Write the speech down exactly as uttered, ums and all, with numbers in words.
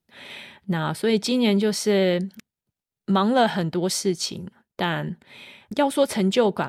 那所以今年就是忙了很多事情，但要说成就感